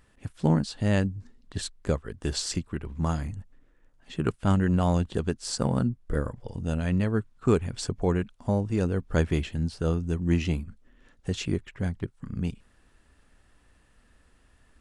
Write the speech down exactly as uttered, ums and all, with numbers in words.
If Florence had discovered this secret of mine, I should have found her knowledge of it so unbearable that I never could have supported all the other privations of the regime that she extracted from me.